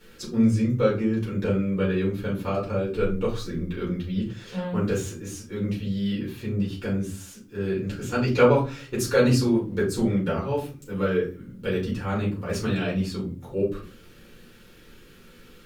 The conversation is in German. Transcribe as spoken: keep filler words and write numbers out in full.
unsingbar gilt und dann bei der Jungfernfahrt halt dann doch singt irgendwie. Mhm. Und das ist irgendwie, finde ich, ganz äh, interessant. Ich glaube auch, jetzt gar nicht so bezogen darauf, weil bei der Titanic weiß man ja eigentlich so grob,